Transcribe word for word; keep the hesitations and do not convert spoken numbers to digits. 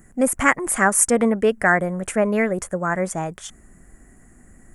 Miss Patten's house stood in a big garden which ran nearly to the water's edge.